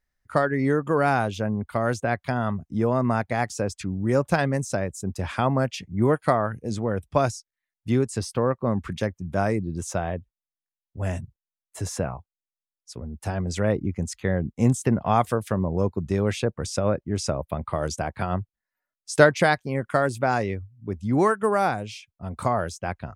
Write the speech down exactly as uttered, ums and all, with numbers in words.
Carter Your Garage on cars dot com, you'll unlock access to real-time insights into how much your car is worth. Plus, view its historical and projected value to decide when to sell. So when the time is right, you can secure an instant offer from a local dealership or sell it yourself on cars dot com. Start tracking your car's value with Your Garage on cars dot com.